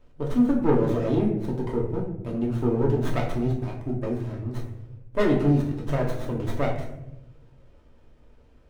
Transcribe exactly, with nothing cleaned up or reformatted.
Looking for Boars, are you? said the corporal, bending forward and scratching his back with both hands, very pleased at the chance of some respect.